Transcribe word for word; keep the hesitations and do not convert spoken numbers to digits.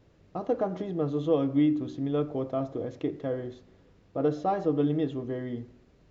other countries must also agree to similar quotas to escape tariffs but the size of the limits will vary